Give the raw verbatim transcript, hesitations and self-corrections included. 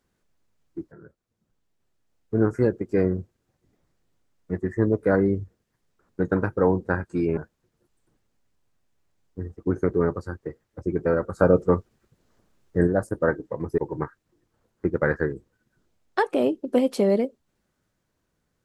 Bueno, fíjate que me estoy diciendo que hay, no hay tantas preguntas aquí en, en este quiz que tú me pasaste. Así que te voy a pasar otro enlace para que podamos ir un poco más. Si te parece bien. Ok, pues es chévere.